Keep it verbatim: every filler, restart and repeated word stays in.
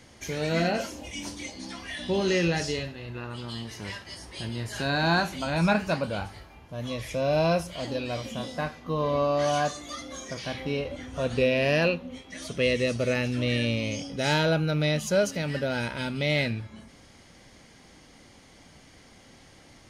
Set. Bolehlah dia nih dalam nama Yesus. Dan Yesus, bagaimana kita berdoa? Dan Yesus, Odell rasa takut. Berkati Odell supaya dia berani. Dalam nama Yesus kami berdoa. Amin.